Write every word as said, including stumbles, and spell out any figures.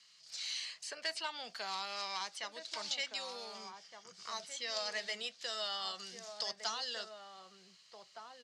Sunteți la muncă, ați avut concediu, ați revenit total...